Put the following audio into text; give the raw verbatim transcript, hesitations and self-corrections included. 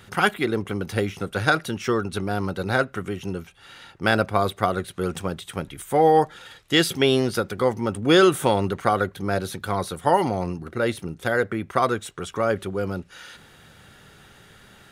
practical implementation of the Health Insurance Amendment and Health Provision of Menopause Products Bill twenty twenty-four. This means that the government will fund the product and medicine costs of hormone replacement therapy products prescribed to women